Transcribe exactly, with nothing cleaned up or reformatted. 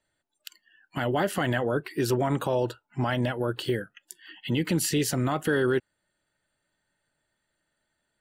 My Wi-Fi network is the one called My Network here, and you can see some not very rich